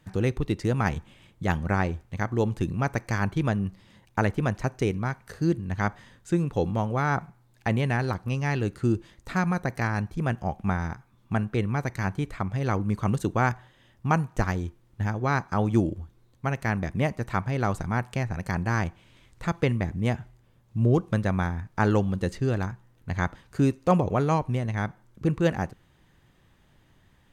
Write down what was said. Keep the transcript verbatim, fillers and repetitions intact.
ตัวเลขผู้ติดเชื้อใหม่อย่างไรนะครับรวมถึงมาตรการที่มันอะไรที่มันชัดเจนมากขึ้นนะครับซึ่งผมมองว่าอันนี้นะหลักง่ายๆเลยคือถ้ามาตรการที่มันออกมามันเป็นมาตรการที่ทำให้เรามีความรู้สึกว่ามั่นใจนะฮะว่าเอาอยู่มาตรการแบบนี้จะทำให้เราสามารถแก้สถานการณ์ได้ถ้าเป็นแบบเนี้ยมูดมันจะมาอารมณ์มันจะเชื่อละนะครับคือต้องบอกว่ารอบนี้นะครับเพื่อนๆอาจจะ